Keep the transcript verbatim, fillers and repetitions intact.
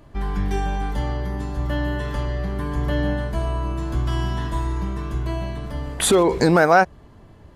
So in my last